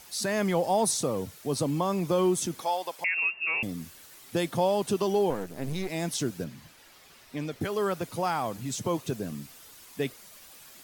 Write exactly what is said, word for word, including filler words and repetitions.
Samuel also was among those who called upon his name. They called to the Lord, and he answered them. In the pillar of the cloud he spoke to them. They